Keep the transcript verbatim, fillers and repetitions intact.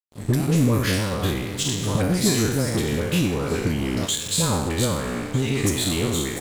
Commercial Sound design